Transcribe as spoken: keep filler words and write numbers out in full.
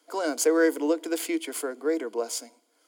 glimpse. They were able to look to the future for a greater blessing.